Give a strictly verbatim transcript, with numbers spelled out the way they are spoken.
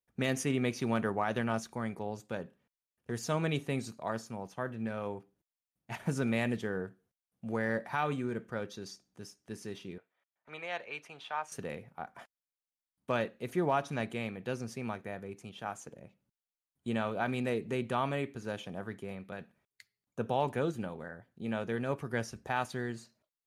Man City makes you wonder why they're not scoring goals, but there's so many things with Arsenal. It's hard to know as a manager where how you would approach this this this issue. I mean, they had eighteen shots today, I, but if you're watching that game, it doesn't seem like they have eighteen shots today. You know, I mean, they they dominate possession every game, but the ball goes nowhere. You know, there are no progressive passers.